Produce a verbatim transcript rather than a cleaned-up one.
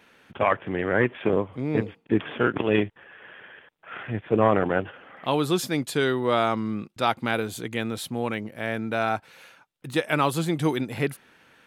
talk to me, right? So mm. it's it's certainly it's an honor, man. I was listening to um, Dark Matters again this morning, and uh, and I was listening to it in head.